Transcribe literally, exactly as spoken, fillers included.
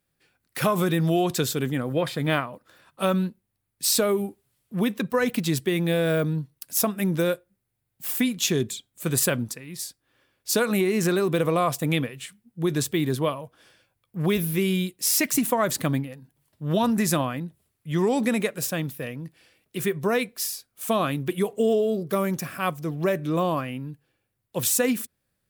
covered in water, sort of, you know, washing out. Um, so with the breakages being um, something that featured for the seventies, certainly it is a little bit of a lasting image with the speed as well. With the sixty-fives coming in, one design, you're all going to get the same thing. If it breaks, fine, but you're all going to have the red line of safety.